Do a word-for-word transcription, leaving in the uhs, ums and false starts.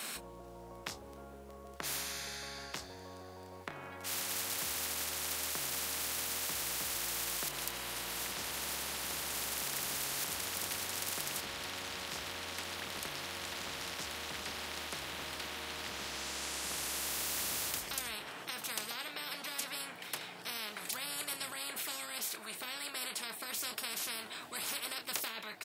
We finally made it to our first location. We're hitting up the fabric